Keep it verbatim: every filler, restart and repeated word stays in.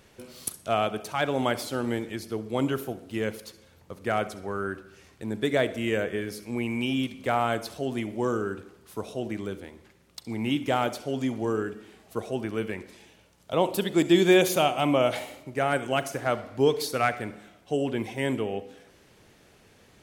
Uh, the title of my sermon is The Wonderful Gift of God's Word. And the big idea is we need God's holy word for holy living. We need God's holy word for holy living. I don't typically do this. I, I'm a guy that likes to have books that I can hold and handle.